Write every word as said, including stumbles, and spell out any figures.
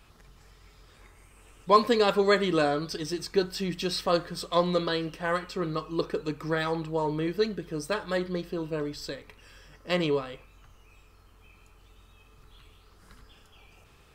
One thing I've already learned is it's good to just focus on the main character and not look at the ground while moving, because that made me feel very sick. Anyway.